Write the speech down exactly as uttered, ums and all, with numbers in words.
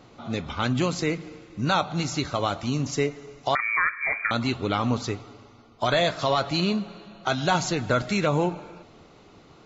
अपने भांजों से, न अपनी सी खवातीन से और आंधी गुलामों से। और ऐ खवातीन, अल्लाह से डरती रहो